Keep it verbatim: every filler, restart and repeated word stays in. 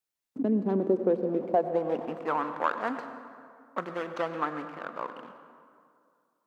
spending time with this person because they make me feel important, or do they genuinely care about me?